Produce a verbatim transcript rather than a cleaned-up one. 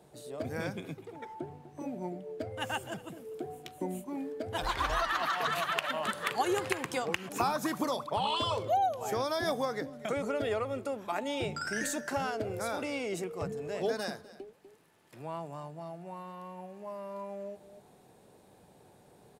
아시죠? 네. 홍홍. 홍홍. 어이없게 웃겨. 사십 퍼센트. 시원하게 호하게. 그, 그러면 여러분 또 많이 그 익숙한 네. 소리이실 것 같은데. 네네. 와와와와와.